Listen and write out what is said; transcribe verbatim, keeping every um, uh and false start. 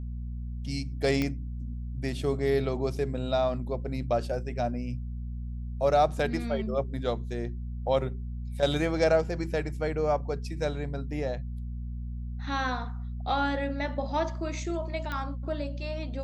कि कई देशों के लोगों से मिलना, उनको अपनी भाषा सिखानी, और आप सेटिस्फाइड हो हम्म। अपनी जॉब से, और सैलरी वगैरह से भी सेटिस्फाइड हो, आपको अच्छी सैलरी मिलती है। हाँ, और मैं बहुत खुश हूँ अपने काम को लेके, जो